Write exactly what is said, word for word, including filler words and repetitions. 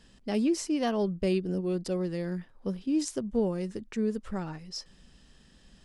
Now you see that old babe in the woods over there? Well, he's the boy that drew the prize.